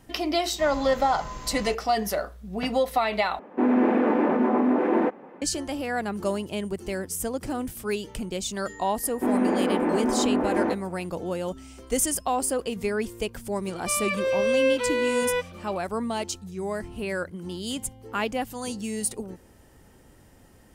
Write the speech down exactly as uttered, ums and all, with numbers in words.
Conditioner live up to the cleanser? We will find out. Condition the hair, and I'm going in with their silicone-free conditioner, also formulated with shea butter and moringa oil. This is also a very thick formula, so you only need to use however much your hair needs. I definitely used